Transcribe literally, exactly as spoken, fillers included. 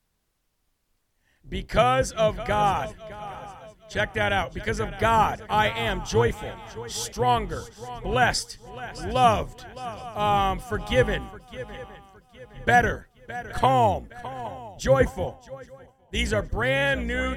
Because of God. Check that out. Because of God, I am joyful, stronger, blessed, loved, um, forgiven, better, calm, joyful. These are brand new